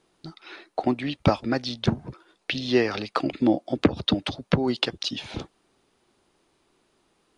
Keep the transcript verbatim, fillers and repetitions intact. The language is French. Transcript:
conduits par Madidou, pillèrent les campements emportant troupeaux et captifs.